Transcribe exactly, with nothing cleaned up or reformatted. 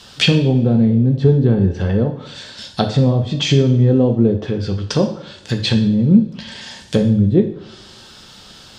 부평공단에 있는 전자회사예요. 아침 아홉 시 주현미의 러브레터에서부터 백천님 백뮤직